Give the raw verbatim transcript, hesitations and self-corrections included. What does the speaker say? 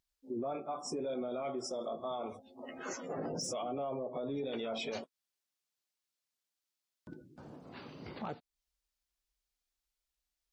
لن أغسل ملابس الآن سأنام قليلا يا شيخ.